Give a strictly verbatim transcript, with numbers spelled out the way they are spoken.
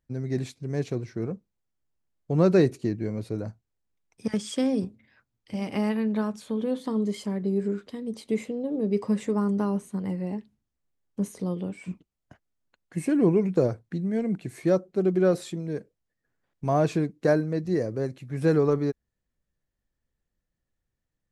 Kendimi geliştirmeye çalışıyorum. Ona da etki ediyor mesela. Ya şey, e, eğer rahatsız oluyorsan dışarıda yürürken hiç düşündün mü bir koşu bandı alsan eve nasıl olur? Güzel olur da bilmiyorum ki fiyatları biraz şimdi maaşı gelmedi ya belki güzel olabilir.